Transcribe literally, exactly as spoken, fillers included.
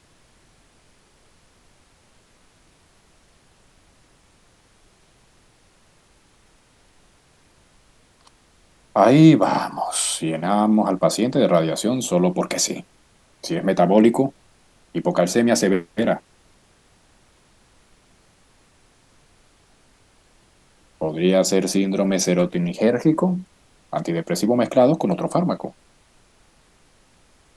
Ahí vamos, llenamos al paciente de radiación solo porque sí. Si es metabólico, hipocalcemia severa. Podría ser síndrome serotoninérgico, antidepresivo mezclado con otro fármaco.